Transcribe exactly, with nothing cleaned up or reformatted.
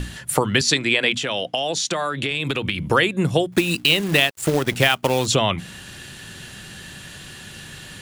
for missing the N H L All-Star game. It'll be Braden Holtby in net for the Capitals on